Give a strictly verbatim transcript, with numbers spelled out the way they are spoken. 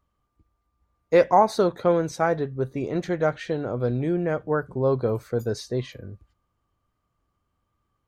It also coincided with the introduction of a new network logo for the station.